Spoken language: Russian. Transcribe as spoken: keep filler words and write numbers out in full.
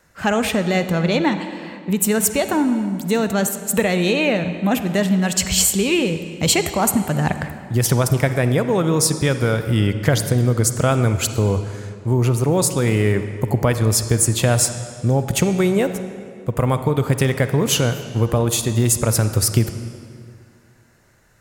хорошее для этого время. Ведь велосипед, он сделает вас здоровее, может быть, даже немножечко счастливее. А еще это классный подарок. Если у вас никогда не было велосипеда и кажется немного странным, что вы уже взрослый и покупаете велосипед сейчас, но почему бы и нет? По промокоду «Хотели как лучше» вы получите десять процентов скидку.